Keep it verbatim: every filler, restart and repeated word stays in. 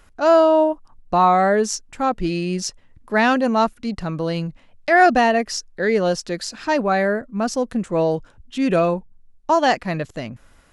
Oh, bars, trapeze, ground and lofty tumbling, aerobatics, aerialistics, high wire, muscle control, judo, all that kind of thing.